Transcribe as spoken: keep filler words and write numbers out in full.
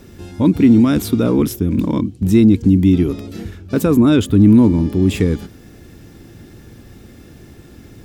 Он принимает с удовольствием, но денег не берет. Хотя знаю, что немного он получает.